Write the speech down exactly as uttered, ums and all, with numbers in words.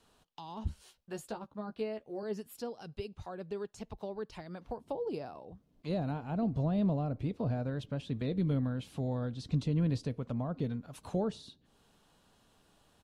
off the stock market, or is it still a big part of their typical retirement portfolio? Yeah, and I, I don't blame a lot of people, Heather, especially baby boomers, for just continuing to stick with the market. And of course,